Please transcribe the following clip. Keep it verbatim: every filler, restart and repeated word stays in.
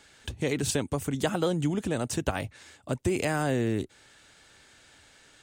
her i december, fordi jeg har lavet en julekalender til dig, og det er... Øh